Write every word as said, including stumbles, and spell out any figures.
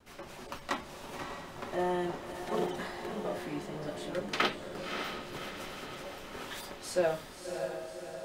Um, oh, I've got a few things actually. So.